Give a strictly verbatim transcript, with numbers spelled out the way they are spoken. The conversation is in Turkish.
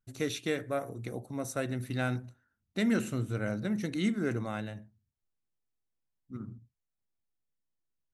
keşke ba- okumasaydım filan demiyorsunuzdur herhalde, değil mi? Çünkü iyi bir bölüm halen. Hı.